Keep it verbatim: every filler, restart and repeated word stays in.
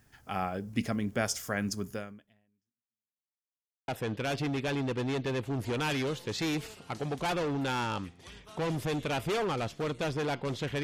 uh, becoming best friends with them. La Central Sindical Independiente de Funcionarios, C E S I F, ha convocado una concentración a las puertas de la Consejería